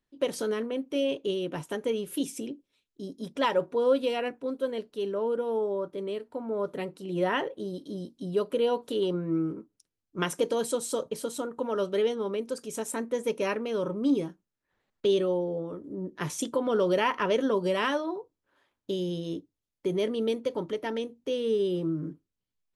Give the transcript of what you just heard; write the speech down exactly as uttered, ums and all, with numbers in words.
Personalmente, eh, bastante difícil y, y claro, puedo llegar al punto en el que logro tener como tranquilidad y, y- y yo creo que mm, más que todo esos, so- esos son como los breves momentos quizás antes de quedarme dormida, pero mm, así como lograr, haber logrado eh, tener mi mente completamente mm,